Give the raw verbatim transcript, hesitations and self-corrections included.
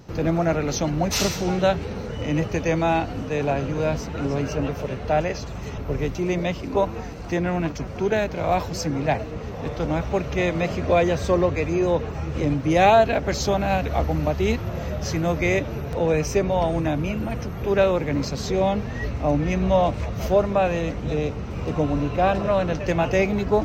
Tenemos una relación muy profunda en este tema de las ayudas en los incendios forestales, porque Chile y México tienen una estructura de trabajo similar. Esto no es porque México haya solo querido enviar a personas a combatir, sino que obedecemos a una misma estructura de organización, a una misma forma de, de, de comunicarnos en el tema técnico,